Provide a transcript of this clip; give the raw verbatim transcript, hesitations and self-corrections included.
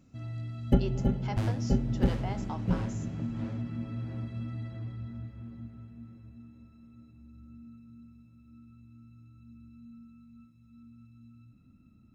It happens to the best of us.